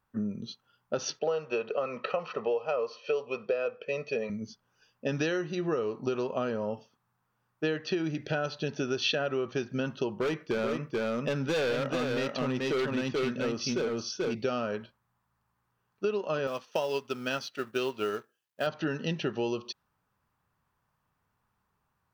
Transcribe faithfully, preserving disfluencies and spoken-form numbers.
a splendid, uncomfortable house filled with bad paintings. And there he wrote Little Eyolf. There, too, he passed into the shadow of his mental breakdown, breakdown and there, and there, on May twenty-third, nineteen oh six, he died. Little Eyolf followed the master builder after an interval of